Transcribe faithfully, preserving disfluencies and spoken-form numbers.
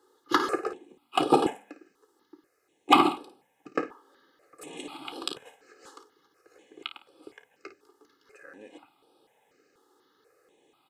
Turn it.